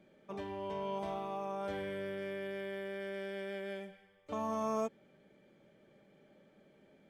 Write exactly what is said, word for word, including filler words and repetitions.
Aloha.